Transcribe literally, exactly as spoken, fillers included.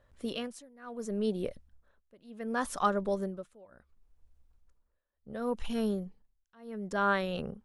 The answer now was immediate, but even less audible than before. No pain. I am dying.